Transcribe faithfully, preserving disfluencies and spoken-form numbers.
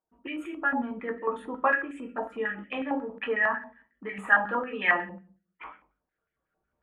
principalmente por su participación en la búsqueda del Santo Grial.